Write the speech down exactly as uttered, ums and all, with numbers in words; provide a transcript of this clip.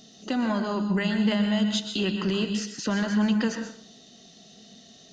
De este modo, Brain Damage y Eclipse son las únicas